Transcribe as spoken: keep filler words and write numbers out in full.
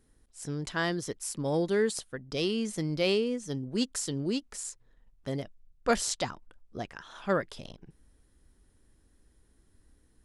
Sometimes it smolders for days and days and weeks and weeks. Then it bursts out like a hurricane.